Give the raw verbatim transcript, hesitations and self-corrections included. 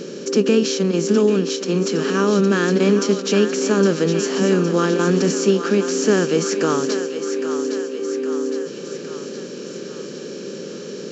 Investigation is launched into how a man entered Jake Sullivan's home while under Secret Service guard.